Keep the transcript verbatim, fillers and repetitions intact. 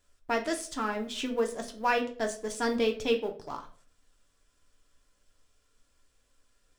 By this time she was as white as the Sunday tablecloth.